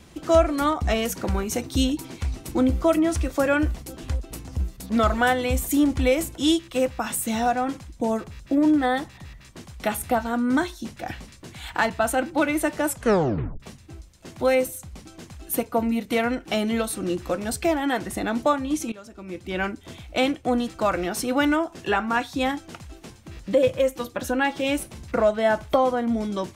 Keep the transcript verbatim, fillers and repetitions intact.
Unicornio es, como dice aquí, unicornios que fueron normales, simples y que pasearon por una cascada mágica. Al pasar por esa cascada, pues se convirtieron en los unicornios que eran. Antes eran ponis y luego se convirtieron en unicornios. Y bueno, la magia de estos personajes rodea todo el mundo.